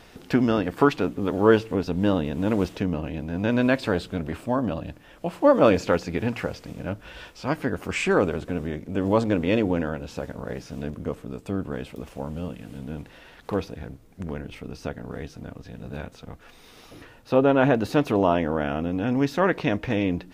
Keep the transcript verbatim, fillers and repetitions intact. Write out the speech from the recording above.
Two million. First, the risk was a million, then it was two million, and then the next race was going to be four million. Well, four million starts to get interesting, you know. So I figured for sure there was going to be there wasn't going to be any winner in the second race, and they would go for the third race for the four million, and then of course they had winners for the second race, and that was the end of that. So, so then I had the sensor lying around, and and we sort of campaigned